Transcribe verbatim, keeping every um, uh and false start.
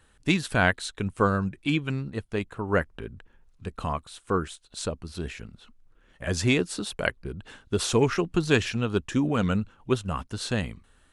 These facts confirmed even if they corrected Lecoq's first suppositions. As he had suspected, the social position of the two women was not the same.